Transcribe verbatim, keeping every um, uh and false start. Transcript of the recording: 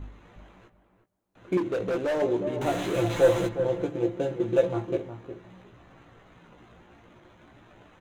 if that the law would be hard to enforce as smokers return to black market.